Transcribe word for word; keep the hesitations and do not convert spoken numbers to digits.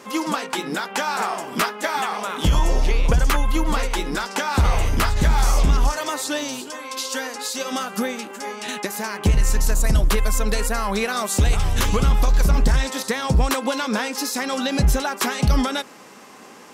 You might get knocked out, knocked out. You better move, you might get knocked out, knocked out. My heart on my sleeve, stress, shit on my greed. That's how I get it, success ain't no giving. Some days I don't eat, I don't sleep. When I'm focused, I'm dangerous. Down, wonder when I'm anxious. Ain't no limit till I tank, I'm running.